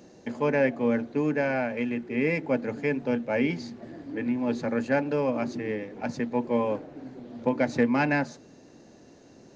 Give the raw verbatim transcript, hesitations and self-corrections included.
Mejora de cobertura L T E, cuatro G en todo el país. Venimos desarrollando hace, hace poco, pocas semanas